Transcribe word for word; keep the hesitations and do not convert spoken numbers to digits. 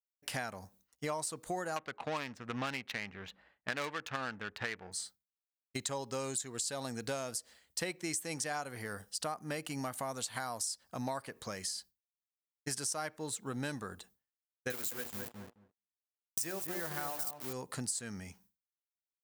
cattle. He also poured out the coins of the money changers and overturned their tables. He told those who were selling the doves, "Take these things out of here. Stop making my Father's house a marketplace." His disciples remembered that it was written, "Zeal for your house will consume me."